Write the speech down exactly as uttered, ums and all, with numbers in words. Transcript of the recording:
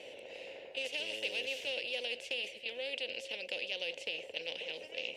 He's healthy. When you've got yellow teeth, if your rodents haven't got yellow teeth, they're not healthy.